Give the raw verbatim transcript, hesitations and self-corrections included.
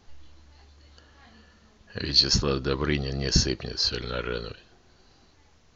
вячеслав добрынин не сыпет соль на рану.